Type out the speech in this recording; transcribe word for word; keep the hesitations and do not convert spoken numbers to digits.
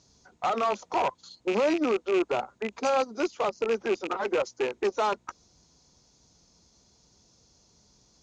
And of course, when you do that, because this facility is in Abia State, it's a